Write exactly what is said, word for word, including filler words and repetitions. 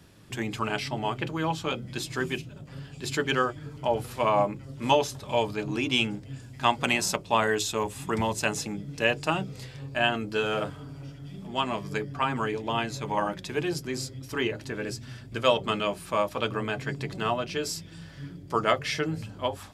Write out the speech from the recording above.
to international market. We're also a distribute, distributor of um, most of the leading companies, suppliers of remote sensing data, and uh, one of the primary lines of our activities, these three activities: development of uh, photogrammetric technologies, production of